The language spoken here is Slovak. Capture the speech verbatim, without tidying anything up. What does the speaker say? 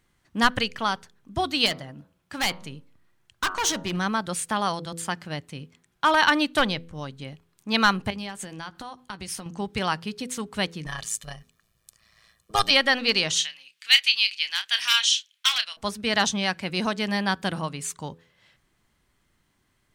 Napríklad bod jeden. Kvety. Akože by mama dostala od otca kvety? Ale ani to nepôjde. Nemám peniaze na to, aby som kúpila kyticu v kvetinárstve. Bod jeden vyriešený. Kvety niekde natrháš, alebo pozbieraš nejaké vyhodené na trhovisku.